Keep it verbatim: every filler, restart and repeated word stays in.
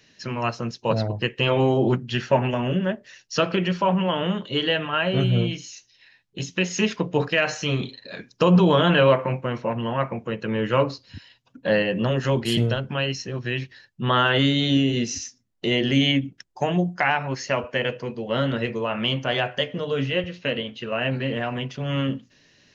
simulação de esportes, Ah, porque tem o, o de Fórmula um, né? Só que o de Fórmula um, ele é uhum, mais específico, porque assim, todo ano eu acompanho Fórmula um, acompanho também os jogos, é, não joguei sim. tanto, mas eu vejo. Mas ele, como o carro se altera todo ano, o regulamento, aí a tecnologia é diferente. Lá é me- realmente um.